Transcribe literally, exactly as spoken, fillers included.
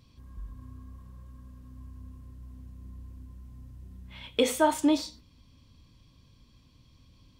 Ist das nicht